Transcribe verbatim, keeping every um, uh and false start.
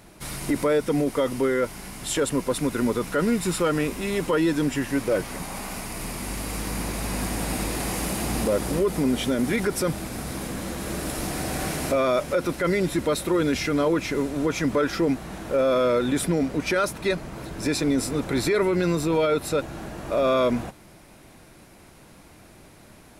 И поэтому как бы сейчас мы посмотрим вот этот комьюнити с вами и поедем чуть-чуть дальше. Так, вот мы начинаем двигаться. Этот комьюнити построен еще на очень, в очень большом э, лесном участке. Здесь они презервами называются. Э,